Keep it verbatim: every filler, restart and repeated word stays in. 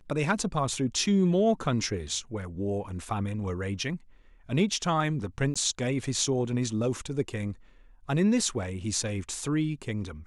But they had to pass through two more countries where war and famine were raging, and each time the prince gave his sword and his loaf to the king, and in this way he saved three kingdoms.